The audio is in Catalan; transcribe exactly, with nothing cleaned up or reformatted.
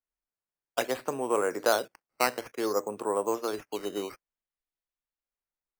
Aquesta modularitat fa que escriure controladors de dispositius